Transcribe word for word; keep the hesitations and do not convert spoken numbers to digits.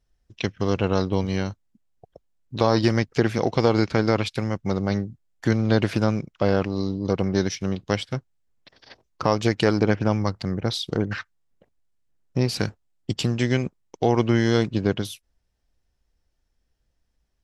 Yapıyorlar herhalde onu ya. Daha yemekleri falan o kadar detaylı araştırma yapmadım. Ben günleri falan ayarlarım diye düşündüm ilk başta. Kalacak yerlere falan baktım biraz. Öyle. Neyse. İkinci gün Ordu'ya gideriz.